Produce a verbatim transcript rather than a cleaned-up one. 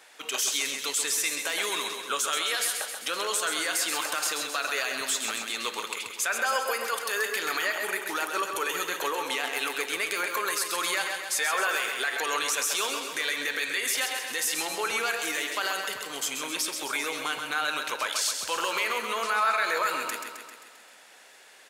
ochocientos sesenta y uno. ¿Lo sabías? Yo no lo sabía sino hasta hace un par de años y no entiendo por qué. ¿Se han dado cuenta ustedes que en la malla curricular de los colegios de Colombia, en lo que tiene que ver con la historia, se habla de la colonización, de la independencia, de Simón Bolívar y de ahí para adelante como si no hubiese ocurrido más nada en nuestro país? Por lo menos no nada relevante.